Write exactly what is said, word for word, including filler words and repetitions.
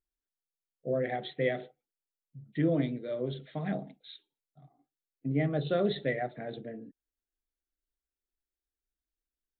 or to have staff doing those filings. Uh, and the M S O staff has been